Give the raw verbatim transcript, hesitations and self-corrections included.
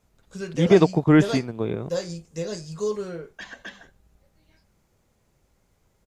근데 내가 입에 넣고 이, 그럴 내가 수 있는 거예요. 내가 이, 내가 이거를